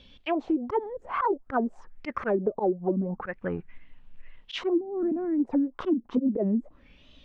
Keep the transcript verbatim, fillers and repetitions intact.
And she didn't help us, declared the old woman quickly. She more than earns her keep, she does.